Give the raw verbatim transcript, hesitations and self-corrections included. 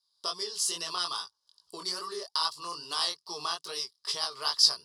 तमिल सिनेमामा उनीहरूले आफ्नो नायकको मात्रै ख्याल राख्छन्।